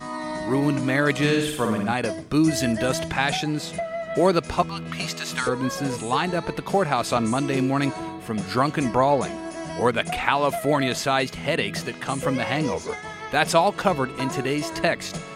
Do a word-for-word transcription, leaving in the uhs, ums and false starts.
ruined marriages from a night of booze and dust passions, or the public peace disturbances lined up at the courthouse on Monday morning from drunken brawling, or the California-sized headaches that come from the hangover. That's all covered in today's text